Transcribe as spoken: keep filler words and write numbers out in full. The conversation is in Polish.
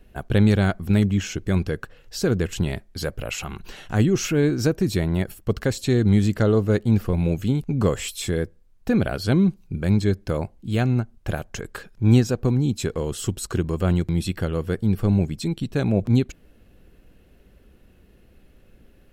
A premiera w najbliższy piątek serdecznie zapraszam. A już za tydzień w podcaście musicalowe Info Movie gość. Tym razem będzie to Jan Traczyk. Nie zapomnijcie o subskrybowaniu musicalowe Info Movie. Dzięki temu nie